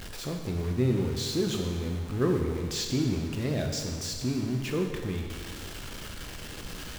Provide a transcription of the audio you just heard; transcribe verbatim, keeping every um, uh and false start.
Something within was sizzling and brewing and steaming gas, and steam choked me.